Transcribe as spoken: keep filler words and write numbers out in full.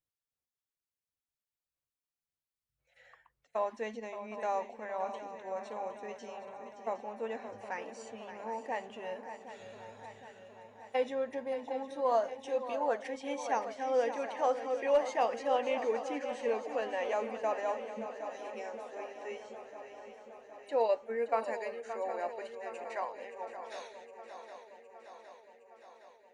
我最近的遇到困扰挺多，就我最近找工作就很烦心，因为我感觉，哎，就是这边工作就比我之前想象的，就跳槽比我想象的那种技术性的困难要遇到的要更少一点，所以最近，就我不是刚才跟你说我要不停的去找那种。